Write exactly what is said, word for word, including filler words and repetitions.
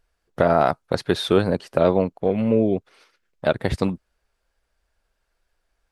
para as pessoas, né, que estavam como era a questão